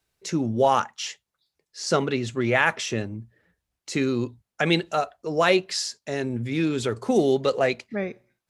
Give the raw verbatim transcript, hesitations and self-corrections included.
to watch somebody's reaction to, I mean, uh, likes and views are cool, but like, right.